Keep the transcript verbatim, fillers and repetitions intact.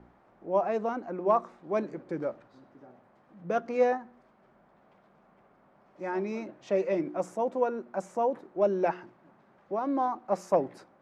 وأيضا الوقف والابتداء. بقي يعني شيئين، الصوت والصوت واللحن. وأما الصوت